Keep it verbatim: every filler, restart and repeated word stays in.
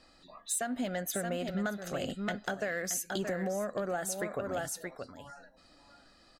Some payments were, Some made, payments monthly, were made monthly, and others, and others either more or less more frequently. Or less frequently.